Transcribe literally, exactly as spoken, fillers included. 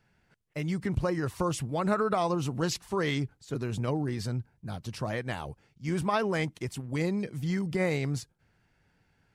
And you can play your first one hundred dollars risk-free, so there's no reason not to try it now. Use my link. It's WinViewGames.